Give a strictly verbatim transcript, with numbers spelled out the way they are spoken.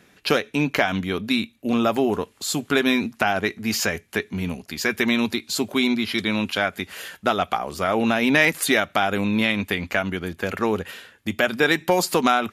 cioè in cambio di un lavoro supplementare di sette minuti. sette minuti su quindici rinunciati dalla pausa. A una inezia pare un niente in cambio del terrore di perdere il posto, ma